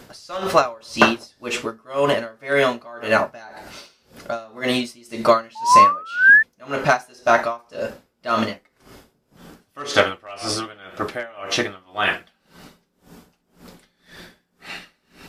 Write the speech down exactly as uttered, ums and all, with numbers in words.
sunflower seeds, which were grown in our very own garden out back. Uh, we're going to use these to garnish the sandwich. I'm going to pass this back off to Dominic. First step in the process is we're going to prepare our chicken of the land.